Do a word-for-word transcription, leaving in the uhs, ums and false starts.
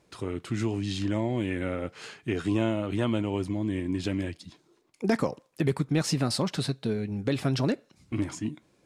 être toujours vigilant et, euh, et rien, rien malheureusement n'est, n'est jamais acquis. D'accord. Eh bien, écoute, merci Vincent, je te souhaite une belle fin de journée. Merci.